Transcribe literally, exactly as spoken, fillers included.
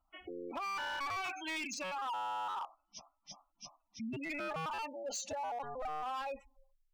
Hi, Lisa! Do you understand life?